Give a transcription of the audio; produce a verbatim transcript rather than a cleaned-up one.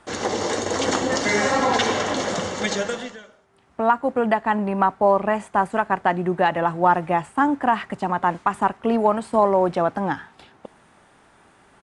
Pelaku peledakan di Mapolresta Surakarta diduga adalah warga Sangkrah, Kecamatan Pasar Kliwon, Solo, Jawa Tengah.